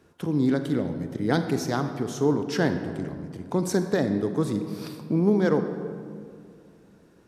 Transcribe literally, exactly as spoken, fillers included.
quattromila chilometri, anche se ampio solo cento chilometri, consentendo così un numero